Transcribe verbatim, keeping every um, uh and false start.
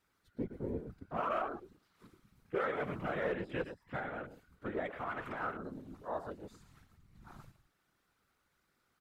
Uh, Going up a Playa is just kind of a pretty iconic mountain. Also just